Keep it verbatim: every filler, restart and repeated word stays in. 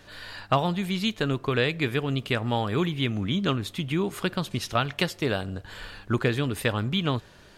a rendu visite à nos collègues Véronique Herman et Olivier Mouly dans le studio Fréquence Mistral Castellane. L'occasion de faire un bilan